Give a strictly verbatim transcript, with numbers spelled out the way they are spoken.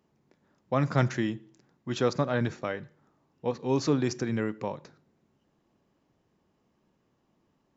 One country, which was not identified, was also listed in the report.